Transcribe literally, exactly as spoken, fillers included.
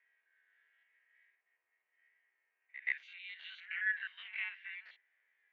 So you just learn to look at things